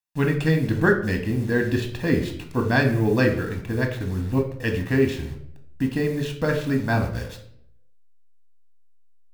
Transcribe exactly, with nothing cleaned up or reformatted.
When it came to brickmaking, their distaste for manual labor in connection with book education became especially manifest.